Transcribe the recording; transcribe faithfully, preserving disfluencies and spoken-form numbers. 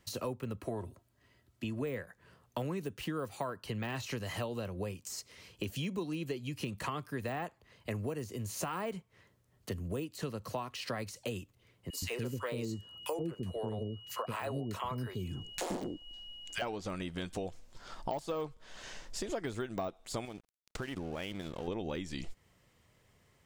to open the portal. Beware. Only the pure of heart can master the hell that awaits. If you believe that you can conquer that and what is inside, then wait till the clock strikes eight and say the phrase, open portal, for I will conquer you. That was uneventful. Also, seems like it was written by someone pretty lame and a little lazy.